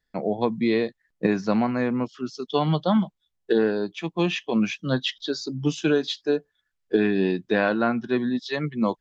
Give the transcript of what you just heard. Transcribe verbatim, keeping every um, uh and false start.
Yani o hobiye e, zaman ayırma fırsatı olmadı ama e, çok hoş konuştun. Açıkçası bu süreçte e, değerlendirebileceğim bir nokta.